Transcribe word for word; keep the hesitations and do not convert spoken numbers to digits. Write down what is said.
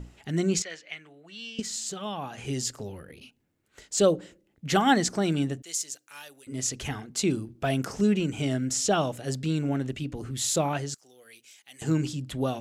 And then he says, and we saw his glory. So John is claiming that this is eyewitness account too, by including himself as being one of the people who saw his glory and whom he dwelt.